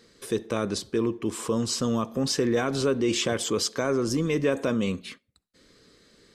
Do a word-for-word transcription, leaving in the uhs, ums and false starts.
afetadas pelo tufão são aconselhados a deixar suas casas imediatamente.